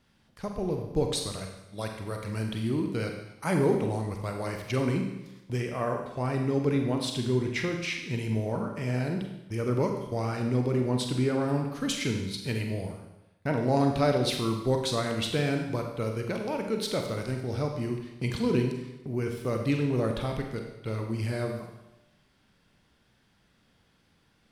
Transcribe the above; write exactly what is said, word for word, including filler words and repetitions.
A couple of books that I'd like to recommend to you that I wrote along with my wife, Joni. They are Why Nobody Wants to Go to Church Anymore, and the other book, Why Nobody Wants to Be Around Christians Anymore. Kind of long titles for books, I understand, but uh, they've got a lot of good stuff that I think will help you, including with uh, dealing with our topic that uh, we have